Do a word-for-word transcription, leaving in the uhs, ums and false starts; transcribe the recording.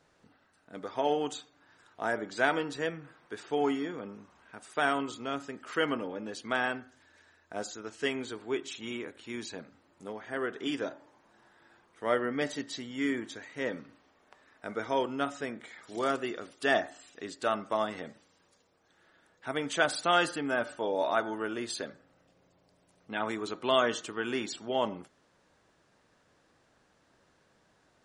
And behold, I have examined him before you, and have found nothing criminal in this man as to the things of which ye accuse him, nor Herod either. For I remitted to you to him, and behold, nothing worthy of death is done by him. Having chastised him, therefore, I will release him. Now he was obliged to release one